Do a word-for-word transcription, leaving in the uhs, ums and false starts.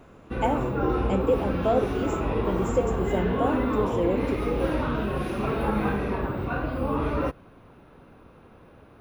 F and date of birth is twenty-sixth December two thousand two.